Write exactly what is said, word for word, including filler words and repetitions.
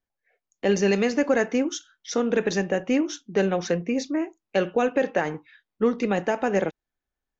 Els elements decoratius són representatius del noucentisme, el qual pertany l'última etapa de Rafael.